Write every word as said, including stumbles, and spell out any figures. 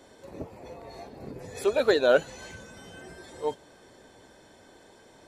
Solen skiner. Och